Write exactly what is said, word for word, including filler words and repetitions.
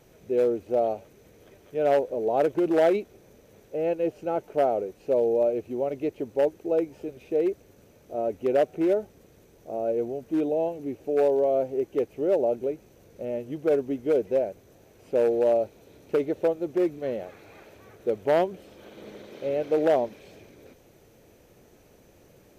There's, uh, you know, a lot of good light, and it's not crowded. So uh, if you want to get your boat legs in shape, uh, get up here. Uh, it won't be long before uh, it gets real ugly, and you better be good then. So uh, take it from the big man. The bumps and the lumps